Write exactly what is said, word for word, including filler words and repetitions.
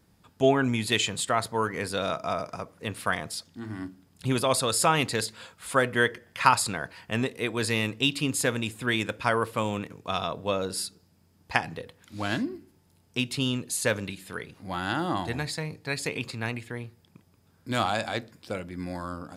born musician. Strasbourg is a, a, a in France. Mm-hmm. He was also a scientist, Frederick Kästner, and it was in eighteen seventy-three the pyrophone uh, was patented. When? eighteen seventy-three. Wow. Didn't I say? Did I say eighteen ninety-three? No, I, I thought it'd be more.